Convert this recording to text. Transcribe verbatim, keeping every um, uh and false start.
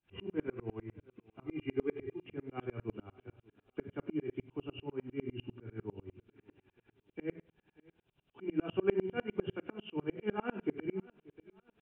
su per noi, amici, dovete tutti andare ad Odessa per capire che cosa sono i veri supereroi. E quindi la solennità di questa canzone era anche per